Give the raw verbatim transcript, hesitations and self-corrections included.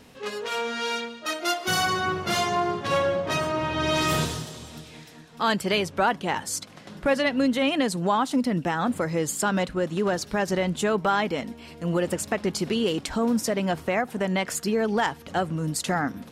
On today's broadcast, President Moon Jae-in is Washington-bound for his summit with U S. President Joe Biden in what is expected to be a tone-setting affair for the next year left of Moon's term.